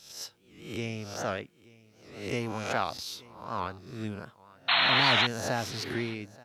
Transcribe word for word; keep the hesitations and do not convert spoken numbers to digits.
games like day one shops on Luna. Imagine Assassin's Creed